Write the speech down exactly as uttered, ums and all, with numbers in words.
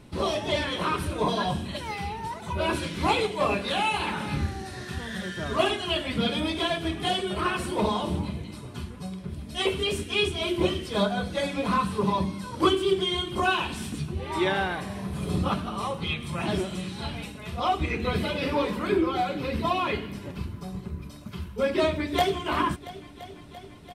Put down in hospital hall. That's a great one, yeah. Right then, everybody, we go with David Hasselhoff. If this is a picture of David Hasselhoff, would you be impressed? Yeah. I'll be impressed. I'll be impressed. I don't know who through. Right, okay, fine. We're going with David Hasselhoff.